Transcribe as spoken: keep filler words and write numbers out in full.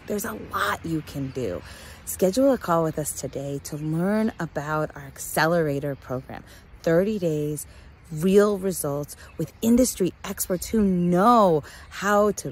There's a lot you can do. Schedule a call with us today to learn about our accelerator program. thirty days, real results with industry experts who know how to